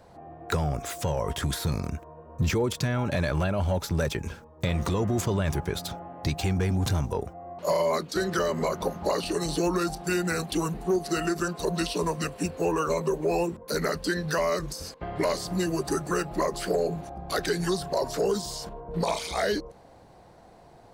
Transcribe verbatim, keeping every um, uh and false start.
Gone far too soon. Georgetown and Atlanta Hawks legend and global philanthropist, Dikembe Mutombo. Uh, I think uh, my compassion has always been uh, to improve the living condition of the people around the world. And I think God blessed me with a great platform. I can use my voice, my height,